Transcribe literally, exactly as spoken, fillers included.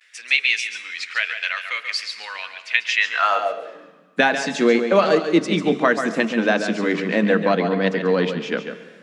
And maybe it's in the movie's credit that our focus is more on the tension of that situation. Well, it's equal parts the tension of that situation and their budding romantic relationship.